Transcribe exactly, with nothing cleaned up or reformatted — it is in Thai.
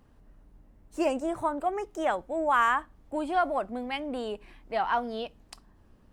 เขียนกี่คนก็ไม่เกี่ยวกูวะกูเชื่อบทมึงแม่งดีเดี๋ยวเอางี้